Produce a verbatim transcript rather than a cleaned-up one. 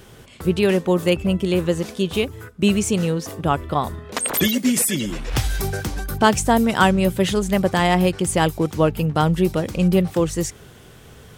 Video report देखने के लिए विजिट कीजिए B B C news dot com. B B C Pakistan में आर्मी ऑफिशियल्स ने बताया है कि सियालकोट वर्किंग बाउंड्री पर इंडियन फोर्सेस